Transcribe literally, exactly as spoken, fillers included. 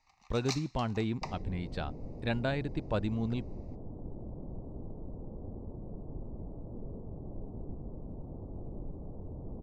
പ്രഗതി പാണ്ഡെയും അഭിനയിച്ച രണ്ടായിരത്തി പതിമൂന്നിൽ